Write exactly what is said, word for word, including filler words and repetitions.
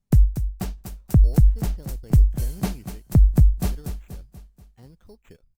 also celebrated German music, literature, and culture.